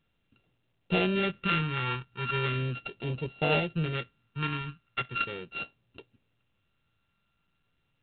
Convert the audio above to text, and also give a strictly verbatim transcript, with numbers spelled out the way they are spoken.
Tanya Tanya is arranged into five-minute mini episodes.